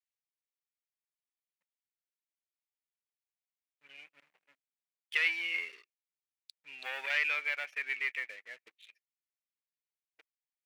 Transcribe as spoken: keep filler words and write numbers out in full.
हुँ, हुँ, हुँ। क्या ये मोबाइल वगैरह से रिलेटेड है क्या कुछ?